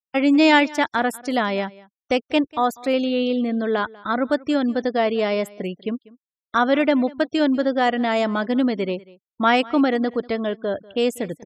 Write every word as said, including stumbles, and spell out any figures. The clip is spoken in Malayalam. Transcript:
കഴിഞ്ഞയാഴ്ച അറസ്റ്റിലായ തെക്കൻ ഓസ്ട്രേലിയയിൽ നിന്നുള്ള അറുപത്തിയൊൻപതുകാരിയായ സ്ത്രീക്കും അവരുടെ മുപ്പത്തിയൊൻപതുകാരനായ മകനുമെതിരെ മയക്കുമരുന്ന് കുറ്റങ്ങൾക്ക് കേസെടുത്തു.